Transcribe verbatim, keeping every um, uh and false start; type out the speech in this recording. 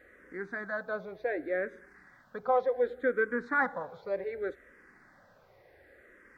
You say that doesn't say, yes, because it was to the disciples that he was